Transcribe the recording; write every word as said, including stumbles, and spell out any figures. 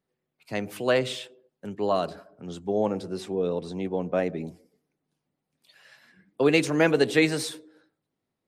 became flesh and blood and was born into this world as a newborn baby. But we need to remember that Jesus